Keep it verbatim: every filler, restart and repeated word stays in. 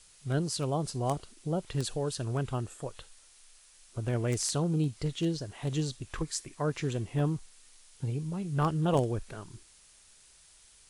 Then Sir Launcelot left his horse and went on foot. But there lay so many ditches and hedges betwixt the archers and him, that he might not meddle with them.